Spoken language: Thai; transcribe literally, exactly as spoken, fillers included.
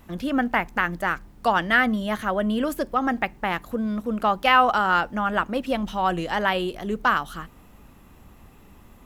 อย่างที่มันแตกต่างจากก่อนหน้านี้อะค่ะวันนี้รู้สึกว่ามันแปลกๆคุณคุณกอแก้วเอ่อนอนหลับไม่เพียงพอหรืออะไรหรือเปล่าคะ